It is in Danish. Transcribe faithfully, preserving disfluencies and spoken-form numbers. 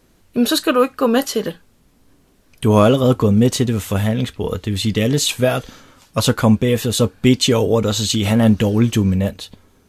jamen så skal du ikke gå med til det. Du har allerede gået med til det ved forhandlingsbordet. Det vil sige, det er lidt svært, og så komme bagefter og så bitche over det, og så sige, han er en dårlig dominant.